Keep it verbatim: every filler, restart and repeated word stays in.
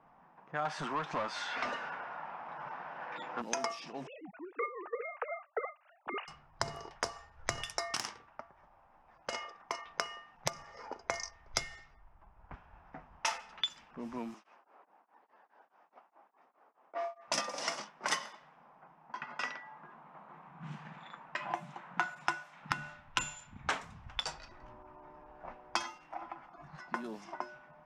Chaos is worthless. An old, old. Boom, boom. Steel.